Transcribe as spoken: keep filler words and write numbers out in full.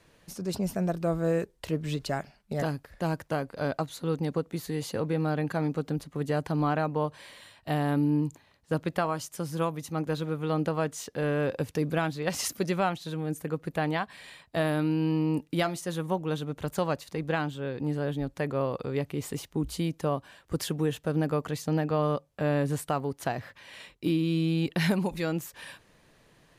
Jest to dość niestandardowy tryb życia. Jak... Tak, tak, tak. Absolutnie podpisuję się obiema rękami po tym, co powiedziała Tamara, bo um, zapytałaś, co zrobić, Magda, żeby wylądować y, w tej branży. Ja się spodziewałam, szczerze mówiąc, tego pytania. Um, ja myślę, że w ogóle, żeby pracować w tej branży, niezależnie od tego, jakiej jesteś płci, to potrzebujesz pewnego określonego y, zestawu cech. I mówiąc